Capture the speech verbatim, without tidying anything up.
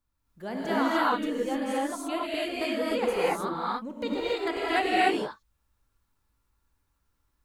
கஞ்சா முட்டைக்கு